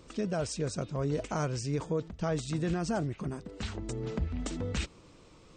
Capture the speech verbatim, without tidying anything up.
که در سیاست‌های ارضی خود تجدید نظر می‌کند.